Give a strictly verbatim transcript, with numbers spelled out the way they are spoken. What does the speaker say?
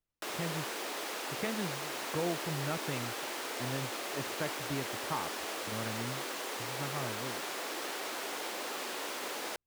You can't just, you can't just go from nothing and then expect to be at the top. You know what I mean? This is not how it works.